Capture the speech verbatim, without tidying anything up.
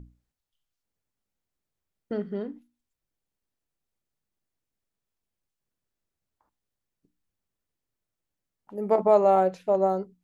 Hı hı. Babalar falan.